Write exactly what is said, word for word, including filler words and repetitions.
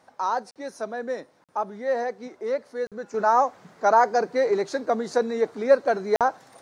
आज के समय में अब ये है कि एक फेज में चुनाव करा करके इलेक्शन कमीशन ने ये क्लियर कर दिया